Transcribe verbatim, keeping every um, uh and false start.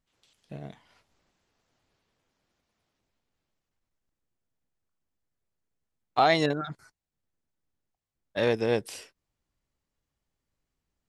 Yani. Aynen. Evet, evet.